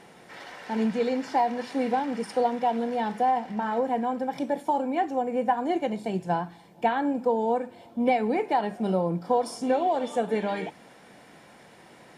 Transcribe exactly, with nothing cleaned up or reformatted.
Da ni'n dilyn trefn y llwyfan, disgwyl am ganlyniadau mawr heno, ond dyma chi berfformiad rwan i ddiddanu'r gynulleidfa gan gôr newydd Gareth Malone, côr snow o'r Iseldiroedd.